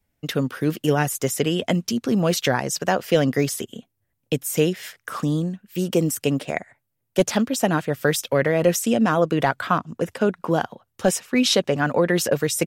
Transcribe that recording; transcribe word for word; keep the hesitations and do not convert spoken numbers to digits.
to improve elasticity and deeply moisturize without feeling greasy. It's safe, clean, vegan skincare. Get ten percent off your first order at osea malibu dot com with code GLOW, plus free shipping on orders over sixty